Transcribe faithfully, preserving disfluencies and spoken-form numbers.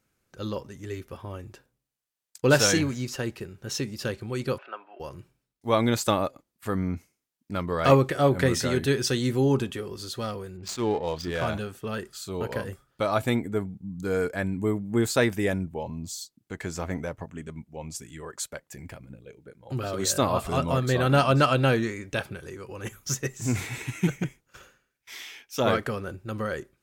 a lot that you leave behind. Well, let's so, see what you've taken. Let's see what you've taken. What you got for number one? Well, I'm going to start from number eight. Oh, okay. okay we'll so go. you're doing. So you've ordered yours as well, in sort of, yeah, kind of like sort okay. of. But I think the the end we'll we'll save the end ones because I think they're probably the ones that you're expecting coming a little bit more. Well, so we yeah. start off with I, the more I mean, I know, I know, I know, definitely what one of yours is. So right, go on then. Number eight.